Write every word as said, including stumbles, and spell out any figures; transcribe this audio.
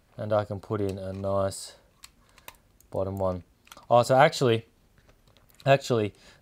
and I can put in a nice bottom one. Oh, so actually, actually,